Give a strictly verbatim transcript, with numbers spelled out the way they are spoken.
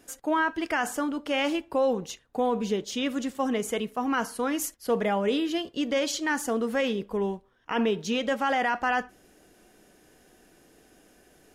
com a aplicação do Q R Code, com o objetivo de fornecer informações sobre a origem e destinação do veículo. A medida valerá para